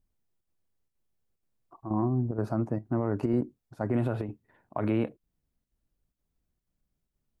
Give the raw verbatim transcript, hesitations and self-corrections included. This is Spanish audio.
Ah, interesante. No, porque aquí, o sea, aquí no es así. Aquí,